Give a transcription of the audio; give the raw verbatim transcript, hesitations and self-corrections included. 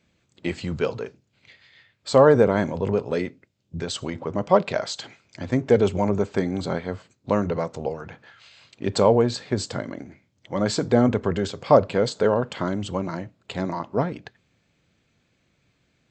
if you build it. Sorry that I am a little bit late this week with my podcast. I think that is one of the things I have learned about the Lord. It's always His timing. When I sit down to produce a podcast, there are times when I cannot write.